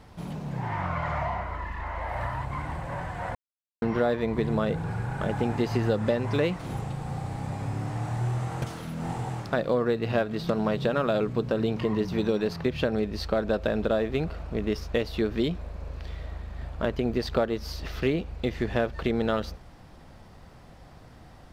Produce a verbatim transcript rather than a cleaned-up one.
I'm driving with my, I think this is a Bentley. I already have this on my channel. I will put a link in this video description with this car that I'm driving, with this S U V. I think this car is free if you have criminal